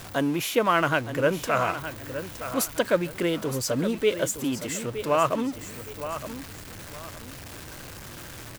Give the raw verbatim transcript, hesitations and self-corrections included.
अन्विष्यमाणः ग्रन्थः पुस्तकविक्रेतुः समीपे अस्ति इति श्रुत्वाहं